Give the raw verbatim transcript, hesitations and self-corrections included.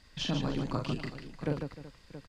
sem vagyunk, akik rögtön